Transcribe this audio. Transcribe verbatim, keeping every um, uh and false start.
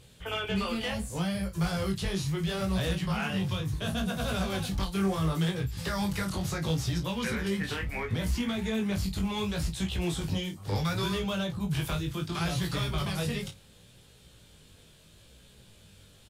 Même pas, okay. Ouais, bah ok, je veux bien l'entrée du match, mon pote. Ah ouais, tu pars de loin là, mais quarante-quatre contre cinquante-six. Bravo Cédric. Merci ma gueule, merci tout le monde, merci de ceux qui m'ont soutenu. Romano, donnez-moi la coupe, je vais faire des photos. Ah, je vais quand même remercier.